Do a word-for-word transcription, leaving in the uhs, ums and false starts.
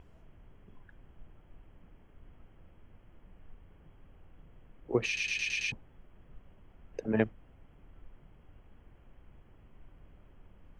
وش. تمام.